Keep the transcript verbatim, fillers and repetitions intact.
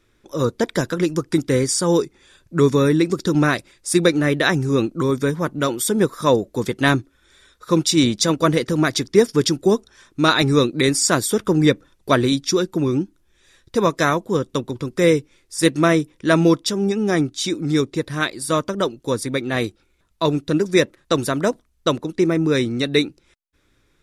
ở tất cả các lĩnh vực kinh tế xã hội. Đối với lĩnh vực thương mại, dịch bệnh này đã ảnh hưởng đối với hoạt động xuất nhập khẩu của Việt Nam. Không chỉ trong quan hệ thương mại trực tiếp với Trung Quốc mà ảnh hưởng đến sản xuất công nghiệp, quản lý chuỗi cung ứng. Theo báo cáo của Tổng cục Thống kê, dệt may là một trong những ngành chịu nhiều thiệt hại do tác động của dịch bệnh này. Ông Thân Đức Việt, Tổng Giám đốc Tổng Công ty May mười nhận định,